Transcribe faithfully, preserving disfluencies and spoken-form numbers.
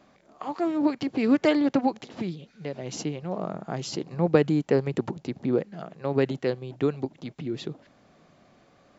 how come you book T P who tell you to book T P then I say no uh, I said nobody tell me to book T P what uh, nobody tell me don't book T P also